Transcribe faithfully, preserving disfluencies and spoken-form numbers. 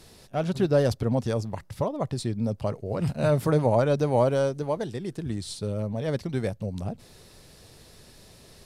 Ellers så trodde jeg Jesper og Mathias i hvert fall hadde vært i Syden et par år. For det var, det var, det var veldig lite lys, Marie. Jeg vet ikke om du vet noe om det her?